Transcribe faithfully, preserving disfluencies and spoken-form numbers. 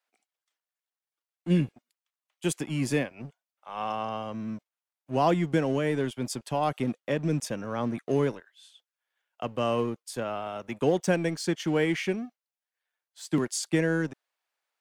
Mm. Just to ease in, um, while you've been away, there's been some talk in Edmonton around the Oilers about uh, the goaltending situation. Stuart Skinner,